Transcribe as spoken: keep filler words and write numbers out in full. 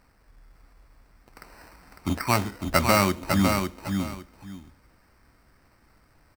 It was about, about you.